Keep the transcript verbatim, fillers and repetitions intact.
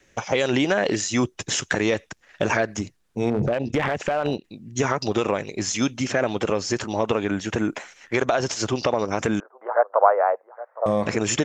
صحيا لينا الزيوت، السكريات، الحاجات دي. امم. فاهم؟ دي حاجات فعلا، دي حاجات مضره يعني. الزيوت دي فعلا مضره، الزيت المهدرج، الزيوت ال... غير بقى زيت الزيتون طبعا والحاجات ال... دي حاجات طبيعيه عادي. اه. لكن الزيوت